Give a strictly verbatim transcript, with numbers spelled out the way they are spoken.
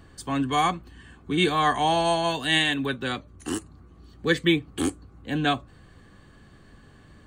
SpongeBob. We are all in with the wish me and the